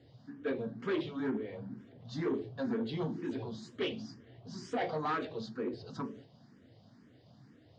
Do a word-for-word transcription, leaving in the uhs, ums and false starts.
that a place you live in, geo, as a geophysical space. It's a psychological space. It's a